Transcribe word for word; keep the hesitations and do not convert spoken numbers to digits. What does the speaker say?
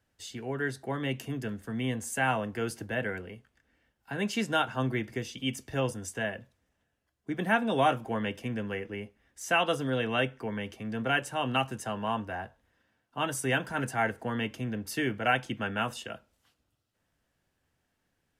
She orders Gourmet Kingdom for me and Sal and goes to bed early. I think she's not hungry because she eats pills instead. We've been having a lot of Gourmet Kingdom lately. Sal doesn't really like Gourmet Kingdom, but I tell him not to tell Mom that. Honestly, I'm kind of tired of Gourmet Kingdom too, but I keep my mouth shut.